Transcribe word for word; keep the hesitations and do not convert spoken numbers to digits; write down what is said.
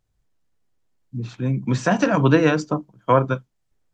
مش لينك، مش ساعة العبودية يا اسطى الحوار ده.